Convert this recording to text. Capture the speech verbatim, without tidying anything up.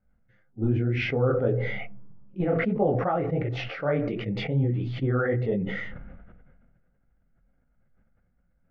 losers short, but you know, people probably think it's trite to continue to hear it and